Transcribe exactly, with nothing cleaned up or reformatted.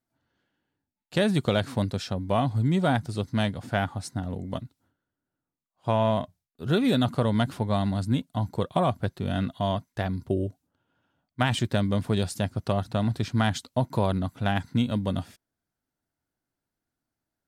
Kezdjük a legfontosabbal, hogy mi változott meg a felhasználókban. Ha röviden akarom megfogalmazni, akkor alapvetően a tempó. Más ütemben fogyasztják a tartalmat, és mást akarnak látni abban a